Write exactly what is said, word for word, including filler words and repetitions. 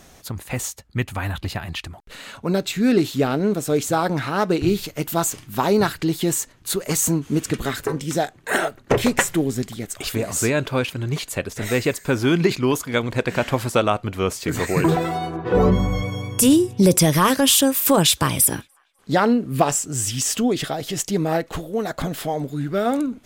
zum Fest mit weihnachtlicher Einstimmung. Und natürlich, Jan, was soll ich sagen, habe ich etwas Weihnachtliches zu essen mitgebracht in dieser äh, Keksdose, die jetzt Ich wäre auch sehr enttäuscht, wenn du nichts hättest. Dann wäre ich jetzt persönlich losgegangen und hätte Kartoffelsalat mit Würstchen geholt. Die literarische Vorspeise. Jan, was siehst du? Ich reiche es dir mal Corona-konform rüber.